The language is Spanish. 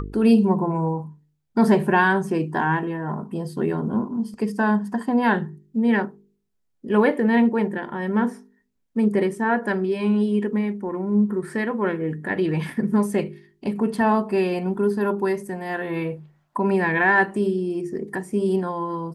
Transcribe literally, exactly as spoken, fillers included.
turismo como, no sé, Francia, Italia, pienso yo, ¿no? Así que está, está genial. Mira, lo voy a tener en cuenta. Además, me interesaba también irme por un crucero por el Caribe. No sé, he escuchado que en un crucero puedes tener eh, comida gratis, eh, casinos